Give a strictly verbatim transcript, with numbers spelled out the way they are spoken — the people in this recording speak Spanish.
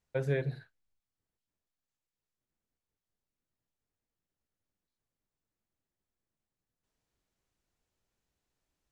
Hacer.